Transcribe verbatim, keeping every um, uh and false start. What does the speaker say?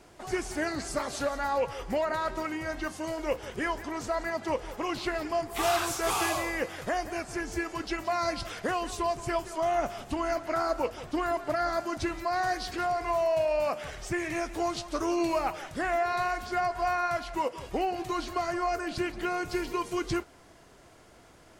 Sensacional, Morato, linha de fundo e o cruzamento pro Germancano definir, é decisivo demais, eu sou seu fã, tu é brabo, tu é brabo demais, Cano, se reconstrua, reaja Vasco, um dos maiores gigantes do futebol.